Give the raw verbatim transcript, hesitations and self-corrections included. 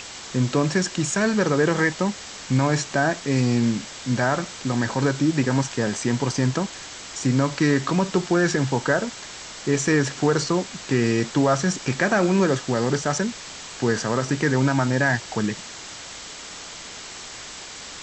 Entonces, quizá el verdadero reto no está en dar lo mejor de ti, digamos que al cien por ciento, sino que cómo tú puedes enfocar ese esfuerzo que tú haces, que cada uno de los jugadores hacen, pues ahora sí que de una manera colectiva